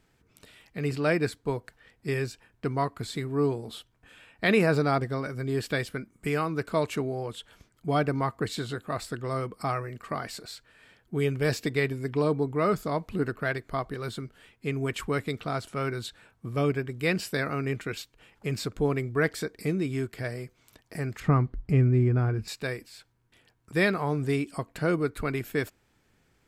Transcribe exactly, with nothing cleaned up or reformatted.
And his latest book is Democracy Rules. And he has an article at the New Statesman, Beyond the Culture Wars, Why Democracies Across the Globe Are in Crisis. We investigated the global growth of plutocratic populism in which working-class voters voted against their own interest in supporting Brexit in the U K and Trump in the United States. Then on the October twenty-fifth